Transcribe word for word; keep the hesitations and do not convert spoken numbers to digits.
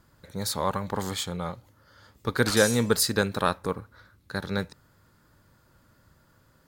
Hanya seorang profesional. Pekerjaannya bersih dan teratur karena